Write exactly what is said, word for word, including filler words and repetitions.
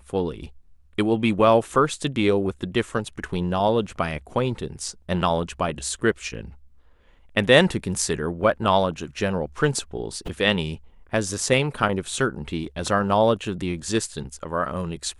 fully. It will be well first to deal with the difference between knowledge by acquaintance and knowledge by description, and then to consider what knowledge of general principles, if any, has the same kind of certainty as our knowledge of the existence of our own experience.